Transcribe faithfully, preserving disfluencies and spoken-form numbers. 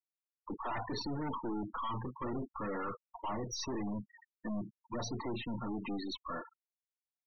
The practices include contemplative prayer, quiet sitting, and recitation of the Jesus Prayer.